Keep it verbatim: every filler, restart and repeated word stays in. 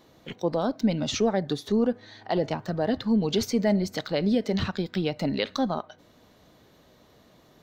القضاة من مشروع الدستور الذي اعتبرته مجسداً لاستقلالية حقيقية للقضاء.